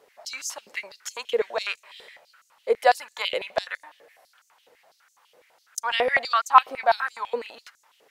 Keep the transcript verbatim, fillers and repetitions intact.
do something to take it away. It doesn't get any better. When I heard you all talking about how you only eat